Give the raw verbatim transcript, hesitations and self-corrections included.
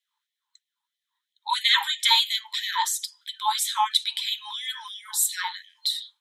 With every day that passed, the boy's heart became more and more silent.